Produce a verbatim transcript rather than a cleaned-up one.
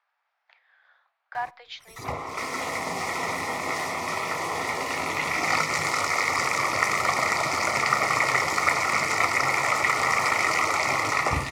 Карточный